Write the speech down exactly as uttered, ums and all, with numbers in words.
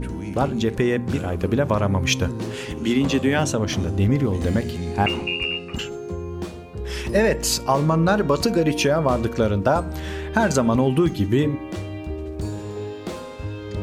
cepheye bir ayda bile varamamıştı. Birinci Dünya Savaşı'nda demiryolu demek her... Evet, Almanlar Batı Galiçya'ya vardıklarında her zaman olduğu gibi